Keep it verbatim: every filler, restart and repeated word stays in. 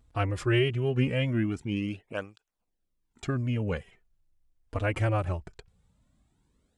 I'm afraid you will be angry with me and turn me away, but I cannot help it.